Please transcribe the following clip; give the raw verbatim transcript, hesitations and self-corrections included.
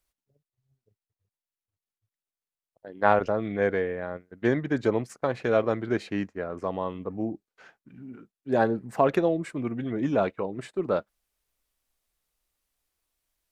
Ay, nereden nereye yani? Benim bir de canımı sıkan şeylerden biri de şeydi ya zamanında bu, ııı, yani fark eden olmuş mudur bilmiyorum, illaki olmuştur da